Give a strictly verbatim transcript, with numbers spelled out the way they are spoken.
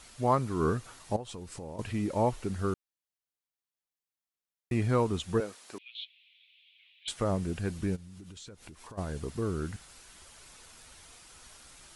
Wanderer also thought he often heard. He held his breath till he found it had been the deceptive cry of a bird.